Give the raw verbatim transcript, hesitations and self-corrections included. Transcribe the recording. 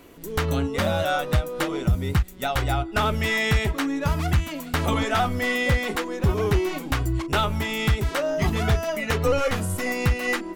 Come nearer them, do it on me. Yow yow, not me. Do it on me. Do it on me. Do it on me. Not me. You didn't make me the go insane.